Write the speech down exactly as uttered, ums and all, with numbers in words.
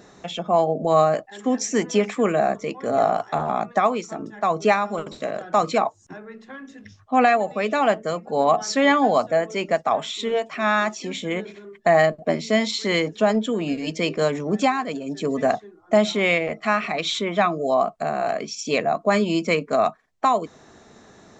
的时候，我初次接触了这个呃 Taoism 道家或者道教。后来我回到了德国，虽然我的这个导师他其实呃本身是专注于这个儒家的研究的，但是他还是让我呃写了关于这个道